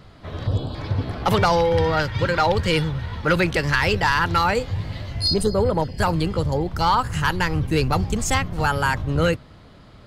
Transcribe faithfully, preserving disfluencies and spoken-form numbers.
Ở phần đầu của trận đấu thì vận động viên Trần Hải đã nói Nghiêm Xuân Tú là một trong những cầu thủ có khả năng chuyền bóng chính xác và là người